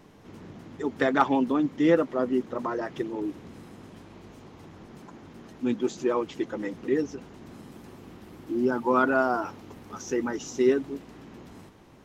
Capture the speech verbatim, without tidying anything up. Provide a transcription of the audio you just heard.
Eu pego a Rondon inteira para vir trabalhar aqui no, no industrial onde fica a minha empresa. E agora passei mais cedo.